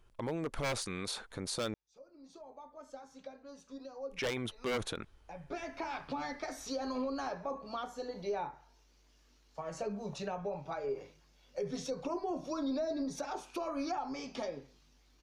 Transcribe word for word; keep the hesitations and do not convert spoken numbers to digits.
Among the persons concerned, James Burton.